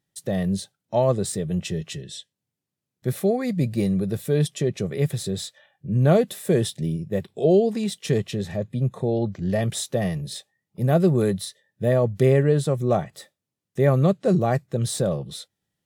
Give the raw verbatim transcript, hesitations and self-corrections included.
stands are the seven churches. Before we begin with the first church of Ephesus, note firstly that all these churches have been called lampstands. In other words, they are bearers of light. They are not the light themselves.